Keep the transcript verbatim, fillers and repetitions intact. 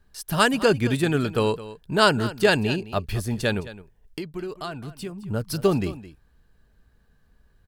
స్థానిక గిరిజనులతో నా నృత్యాన్ని అభ్యసించాను, ఇప్పుడు ఆ నృత్యం నచ్చుతోంది.